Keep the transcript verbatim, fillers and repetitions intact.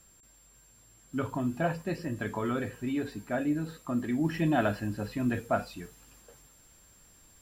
Los contrastes entre colores fríos y cálidos contribuyen a la sensación de espacio.